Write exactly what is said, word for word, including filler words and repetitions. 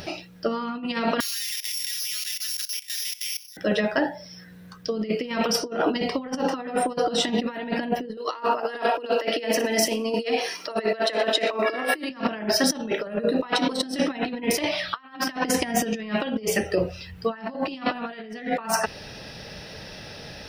तो हम यहाँ पर पर जाकर तो देखते हैं यहाँ पर स्कोर। मैं थोड़ा सा थर्ड और फोर्थ क्वेश्चन के बारे में कंफ्यूज हूँ। आप अगर आपको लगता है कि आंसर मैंने सही नहीं दिया है तो आप एक बार चेकआउट चेकआउट करो, फिर यहाँ पर आंसर सबमिट करो, क्योंकि पांच क्वेश्चन से ट्वेंटी मिनट से आराम से आप इसके आंसर जो यहाँ पर दे सकते हो। तो आई होप कि यहाँ पर हमारा रिजल्ट पास